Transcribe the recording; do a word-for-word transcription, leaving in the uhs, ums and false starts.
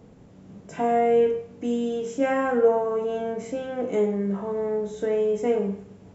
Cai Bixia Low Ing Sing and Hon Sui Sen